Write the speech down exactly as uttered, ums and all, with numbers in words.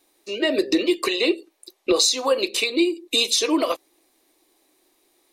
Tenna medden ikelli neɣ siwa nekkini i yettrun ɣef